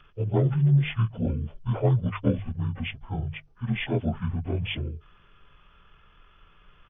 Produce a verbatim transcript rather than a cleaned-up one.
On rounding a mesquite grove, behind which both had made disappearance, he discovered he had done so.